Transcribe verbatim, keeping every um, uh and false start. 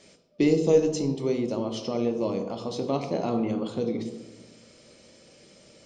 Beth oeddet ti'n dweud am Awstralia ddoe, achos efallai awn ni am ychydig wythnosau?